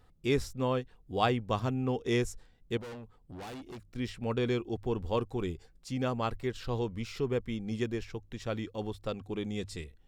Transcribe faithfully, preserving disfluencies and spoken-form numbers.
S নয়, Y বাহান্ন S এবং ওয়াই একত্রিশ মডেলের ওপর ভর করে চীনা মার্কেটসহ বিশ্বব্যাপী নিজেদের শক্তিশালী অবস্থান করে নিয়েছে